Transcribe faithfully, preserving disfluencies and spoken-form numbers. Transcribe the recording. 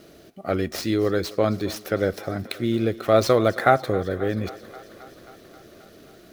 Alicio respondis tre trankvile, kvazaŭ la kato revenis.